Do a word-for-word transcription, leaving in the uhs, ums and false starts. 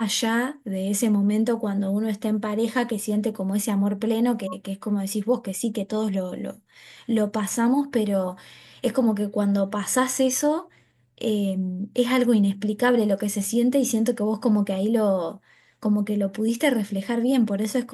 allá de ese momento cuando uno está en pareja que siente como ese amor pleno, que, que es como decís vos, que sí, que todos lo, lo, lo pasamos, pero es como que cuando pasás eso, eh, es algo inexplicable lo que se siente y siento que vos como que ahí lo, como que lo pudiste reflejar bien, por eso es